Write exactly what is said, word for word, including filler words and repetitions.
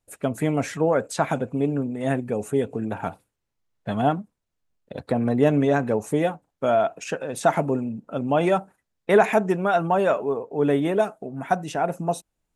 كان في مشروع اتسحبت منه المياه الجوفية كلها. تمام. كان مليان مياه جوفية، فسحبوا المية إلى حد ما المية قليلة ومحدش عارف مصر